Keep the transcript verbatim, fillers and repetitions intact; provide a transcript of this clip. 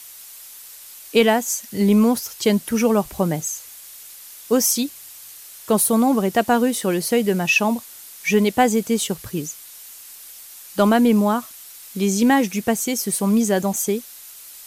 Hélas, les monstres tiennent toujours leurs promesses. Aussi, quand son ombre est apparue sur le seuil de ma chambre, je n'ai pas été surprise. Dans ma mémoire, les images du passé se sont mises à danser,